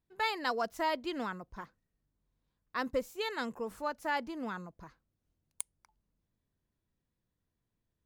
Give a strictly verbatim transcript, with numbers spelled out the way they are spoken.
bɛn na wɔtaa di no anopa. Ampesie na nkurɔfoɔ taa di no anopa.